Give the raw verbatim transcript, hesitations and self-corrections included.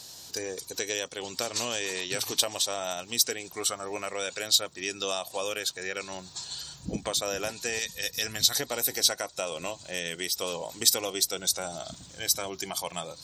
te, que te quería preguntar, ¿no? Eh, ya escuchamos al míster incluso en alguna rueda de prensa pidiendo a jugadores que dieran un, un paso adelante. Eh, el mensaje parece que se ha captado, ¿no? Eh, visto, visto lo visto en esta, en esta última jornada.